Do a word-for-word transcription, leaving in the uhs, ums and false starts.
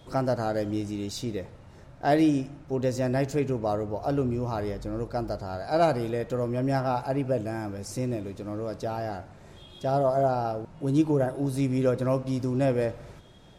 Cantatare Mizzi, Shide. Ari potassium nitrate to Barobo, Alumu Haria, General Cantatare, Arari, Toromyamaga, Aribelam, Sene, General Jaya, Jaro, when you go and Uzi Viro, General Pidu never.